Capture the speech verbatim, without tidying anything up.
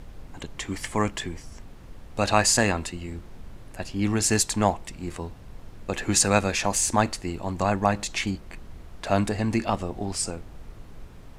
and a tooth for a tooth. But I say unto you, that ye resist not evil, but whosoever shall smite thee on thy right cheek, turn to him the other also.